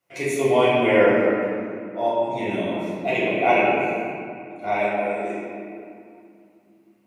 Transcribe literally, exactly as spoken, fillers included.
It's the one where, all you know anyway, I don't know. I I